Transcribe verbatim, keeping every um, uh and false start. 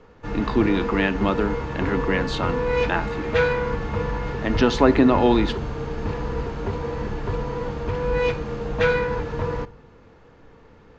including a grandmother and her grandson, Matthew. And just like in the Ollies,